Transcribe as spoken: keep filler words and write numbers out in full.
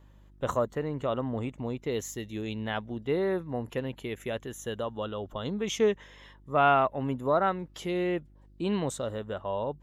به خاطر اینکه حالا محیط محیط استدیویی نبوده ممکنه کیفیت صدا بالا و پایین بشه و امیدوارم که این مصاحبه ها